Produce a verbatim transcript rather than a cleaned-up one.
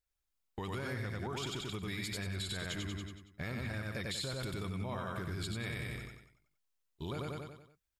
For they have worshipped the beast and his statue, and have accepted the mark of his name. Let